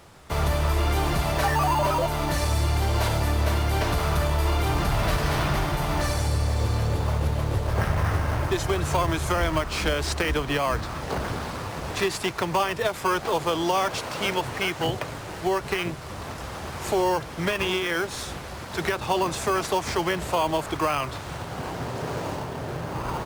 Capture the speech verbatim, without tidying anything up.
This wind farm is very much uh, state-of-the-art. It is the combined effort of a large team of people working for many years to get Holland's first offshore wind farm off the ground.